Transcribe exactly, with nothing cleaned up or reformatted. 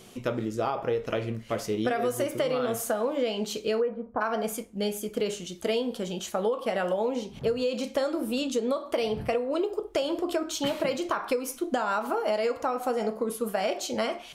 rentabilizar, para ir atrás de parceria. Para vocês terem mais. noção, gente, eu editava nesse, nesse trecho de trem que a gente falou, que era longe, eu ia editando o vídeo no trem, porque era o único tempo que eu tinha para editar, porque eu estudava, era eu que tava fazendo o curso V E T, né?